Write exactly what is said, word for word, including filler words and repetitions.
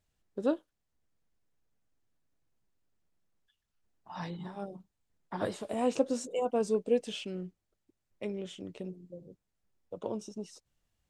Bitte? Ah ja. Aber ich, ja, ich glaube, das ist eher bei so britischen, englischen Kindern. So. Ich glaub, bei uns ist nicht so.